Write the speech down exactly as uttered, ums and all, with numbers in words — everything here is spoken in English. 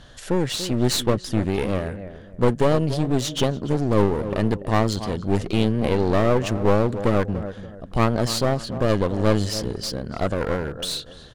First he was swept through the air, but then he was gently lowered and deposited within a large walled garden upon a soft bed of lettuces and other herbs.